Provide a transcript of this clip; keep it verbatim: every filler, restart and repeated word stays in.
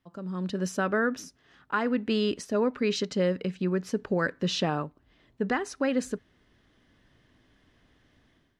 Welcome home to the suburbs. I would be so appreciative if you would support the show. The best way to support